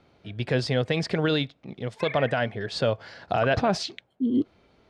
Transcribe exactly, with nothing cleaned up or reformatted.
because, you know, things can really, you know, flip on a dime here. So uh, that plus